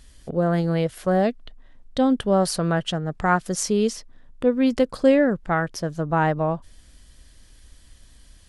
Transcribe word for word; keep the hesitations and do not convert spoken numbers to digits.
willingly afflict. Don't dwell so much on the prophecies, but read the clearer parts of the Bible.